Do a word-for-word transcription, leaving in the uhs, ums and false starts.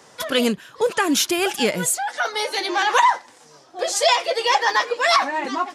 bringen und dann stehlt ihr es.